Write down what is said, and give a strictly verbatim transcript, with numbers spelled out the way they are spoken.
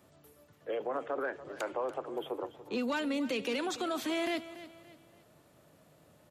Eh, buenas tardes, encantado de estar con vosotros. Igualmente, queremos conocer